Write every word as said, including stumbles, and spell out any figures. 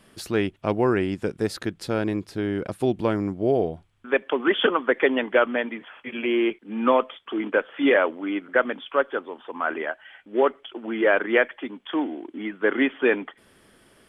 Obviously, a worry that this could turn into a full-blown war. The position of the Kenyan government is really not to interfere with government structures of Somalia. What we are reacting to is the recent